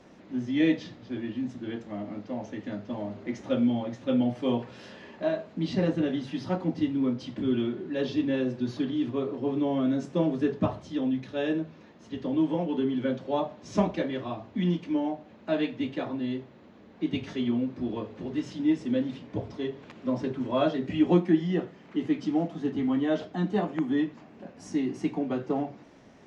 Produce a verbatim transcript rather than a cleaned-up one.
The Edge, j'imagine que ça devait être un, un temps, ça a été un temps extrêmement, extrêmement fort. Euh, Michel Hazanavicius, racontez-nous un petit peu le, la genèse de ce livre. Revenons un instant, vous êtes parti en Ukraine, c'était en novembre deux mille vingt-trois, sans caméra, uniquement avec des carnets et des crayons pour, pour dessiner ces magnifiques portraits dans cet ouvrage, et puis recueillir effectivement tous ces témoignages, interviewer ces, ces combattants